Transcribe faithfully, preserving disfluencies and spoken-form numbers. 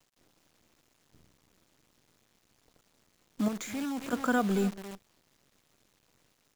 мультфильмы про корабли